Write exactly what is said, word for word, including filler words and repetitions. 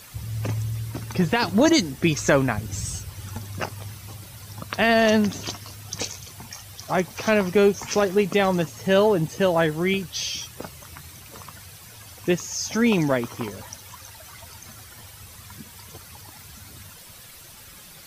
Because that wouldn't be so nice. And I kind of go slightly down this hill until I reach this stream right here.